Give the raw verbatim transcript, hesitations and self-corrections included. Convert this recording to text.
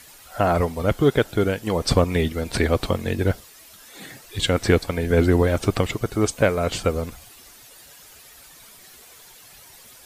háromban Apple kettőre, nyolcvannégyben cé hatvannégyre. És a cé hatvannégy verzióban játszottam sokat, ez a Stellar hét.